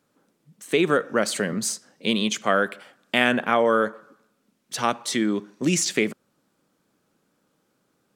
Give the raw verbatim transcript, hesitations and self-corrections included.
favorite restrooms in each park and our top two least favorite